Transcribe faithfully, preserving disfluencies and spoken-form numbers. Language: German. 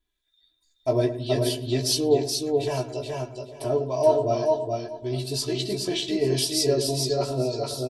Aber jetzt, jetzt so, ja, da, darüber auch, weil, weil, wenn ich das richtig verstehe, ist es ja so eine Sache.